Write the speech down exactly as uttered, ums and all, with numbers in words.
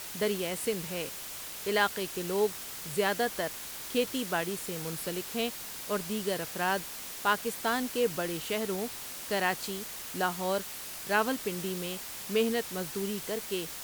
دریائے سندھ ہے علاقے کے لوگ زیادہ تر کھیتی باڑی سے منسلک ہیں اور دیگر افراد پاکستان کے بڑے شہروں کراچی، لاہور، راولپنڈی میں محنت مزدوری کر کے